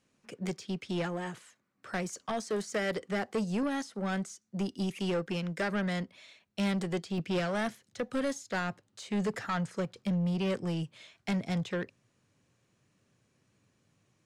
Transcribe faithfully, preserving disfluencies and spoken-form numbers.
The T P L F. Price also said that the U S wants the Ethiopian government and the T P L F to put a stop to the conflict immediately and enter